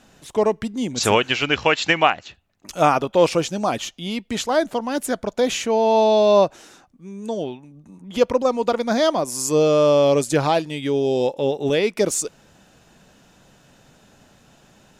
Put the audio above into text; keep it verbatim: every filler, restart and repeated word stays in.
скоро підніметься. Сьогодні ж у них очний матч. А, до того ж очний матч. І пішла інформація про те, що ну, є проблема у Дарвіна Гема з роздягальнею Лейкерс.